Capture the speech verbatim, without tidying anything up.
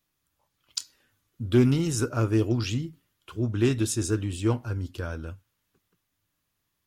Denise avait rougi, troublée de ces allusions amicales.